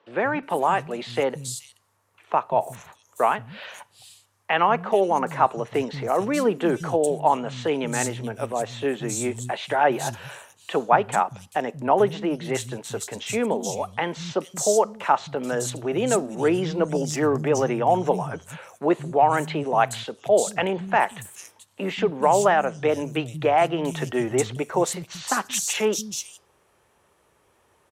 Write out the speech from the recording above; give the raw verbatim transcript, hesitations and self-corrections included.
very politely said, fuck off, right? And I call on a couple of things here. I really do call on the senior management of Isuzu Ute Australia to wake up and acknowledge the existence of consumer law and support customers within a reasonable durability envelope with warranty-like support. And in fact, you should roll out of bed and be gagging to do this because it's such cheap